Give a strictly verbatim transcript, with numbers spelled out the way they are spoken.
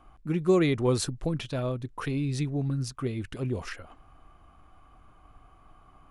Grigory it was who pointed out the crazy woman's grave to Alyosha.